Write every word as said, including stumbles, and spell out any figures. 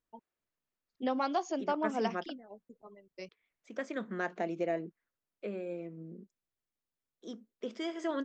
Nos mandó a y nos sentarnos a casi la nos mata. esquina, básicamente. Sí, casi nos mata, literal. Eh, y estoy desde ese momento